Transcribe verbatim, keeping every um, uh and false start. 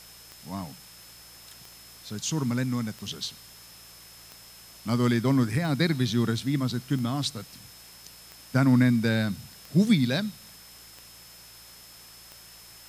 Vau. Said surma lennuõnnetuses. Nad olid olnud hea tervise juures viimased kümme aastat. Tänu nende huvile